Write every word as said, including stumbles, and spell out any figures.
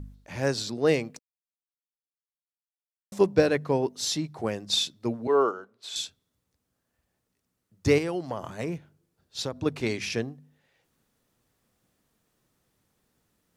has linked alphabetical sequence the words deomai, supplication,